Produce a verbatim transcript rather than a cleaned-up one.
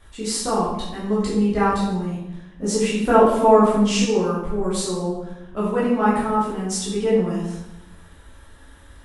She stopped and looked at me doubtingly, as if she felt far from sure, poor soul, of winning my confidence to begin with.